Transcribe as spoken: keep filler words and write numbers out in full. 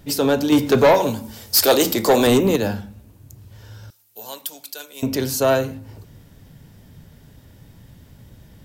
liksom et lite barn, skal ikke komme inn i det. Og han tok dem inn til seg,